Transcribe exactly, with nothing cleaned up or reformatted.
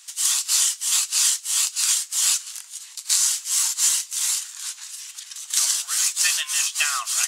Now we're really thinning this down, right?